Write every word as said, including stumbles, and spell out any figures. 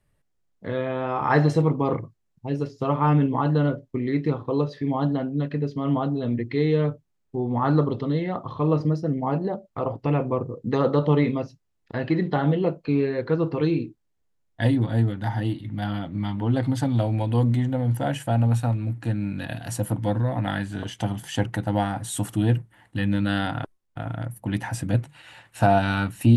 آه عايز اسافر بره. عايز الصراحه اعمل معادله. انا في كليتي هخلص في معادله عندنا كده اسمها المعادله الامريكيه ومعادله بريطانيه. اخلص مثلا المعادله اروح طالع بره. ده ده طريق مثلا. اكيد انت عامل لك كذا طريق. ايوه ايوه، ده حقيقي. ما ما بقول لك مثلا لو موضوع الجيش ده ما ينفعش، فانا مثلا ممكن اسافر بره. انا عايز اشتغل في شركه تبع السوفت وير، لان انا آه، في كليه حاسبات. ففي